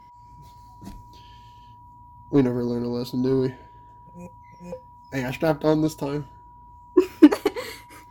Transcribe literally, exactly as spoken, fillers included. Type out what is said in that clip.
We never learn a lesson, do we? Hey, I strapped on this time.